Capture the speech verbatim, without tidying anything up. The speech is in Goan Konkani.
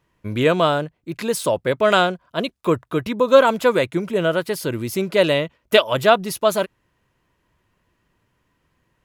म्बियमान इतले सोंपेपणान आनी कटकटीबगर आमच्या व्हॅक्यूम क्लिनराचें सर्व्हिसिंग केलें तें अजाप दिसपासारकें